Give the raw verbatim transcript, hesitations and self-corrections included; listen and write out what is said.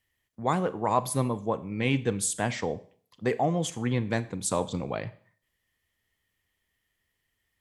While it robs them of what made them special, they almost reinvent themselves in a way.